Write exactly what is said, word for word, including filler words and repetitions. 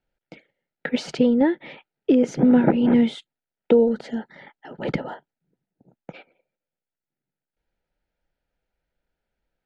Christina is Marino's daughter, a widower.